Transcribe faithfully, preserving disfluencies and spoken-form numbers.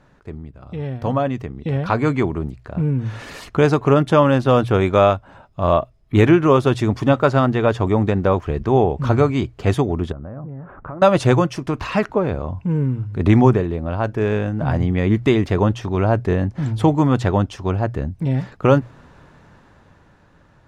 됩니다. 예. 더 많이 됩니다. 예. 가격이 오르니까. 음. 그래서 그런 차원에서 저희가 어, 예를 들어서 지금 분양가 상한제가 적용된다고 그래도 음. 가격이 계속 오르잖아요. 예. 강남의 재건축도 다 할 거예요. 음. 리모델링을 하든 음. 아니면 일 대일 재건축을 하든 음. 소규모 재건축을 하든 예. 그런